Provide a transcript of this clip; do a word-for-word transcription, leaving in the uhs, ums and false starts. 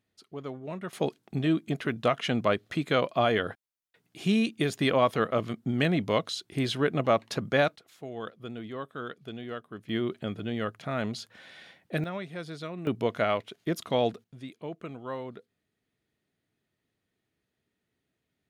with a wonderful new introduction by Pico Iyer. He is the author of many books. He's written about Tibet for The New Yorker, The New York Review, and The New York Times. And now he has his own new book out. It's called The Open Road.